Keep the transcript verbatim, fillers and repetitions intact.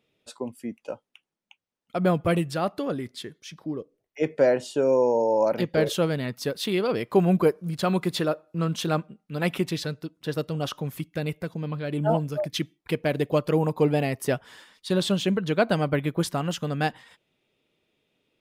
sconfitta. Abbiamo pareggiato a Lecce, sicuro. E perso a, e perso a Venezia. Sì, vabbè, comunque diciamo che ce la, non, ce la, non è che c'è, c'è stata una sconfitta netta come magari il no, Monza no. Che, ci, che perde quattro a uno col Venezia. Se la sono sempre giocata, ma perché quest'anno secondo me